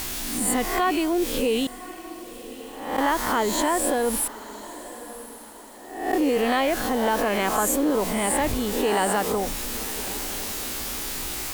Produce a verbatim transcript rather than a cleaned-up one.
झटका देऊन खेळीला खालच्या सर्व्ह निर्णायक हल्ला करण्यापासून रोखण्यासाठी केला जातो.